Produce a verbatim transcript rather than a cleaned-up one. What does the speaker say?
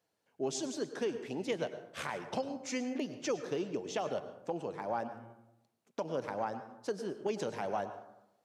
我是不是可以凭借着海空军力就可以有效的封锁台湾、恫吓台湾，甚至威慑台湾？